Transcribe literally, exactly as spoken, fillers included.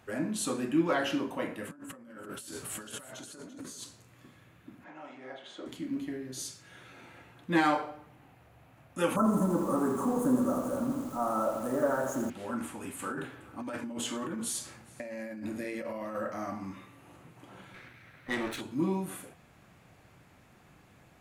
trend, so they do actually look quite different from their first batch of siblings. I know you guys are so cute and curious. Now, the one thing, a really cool thing about them, uh, they are actually born fully furred, unlike most rodents, and they are um, able to move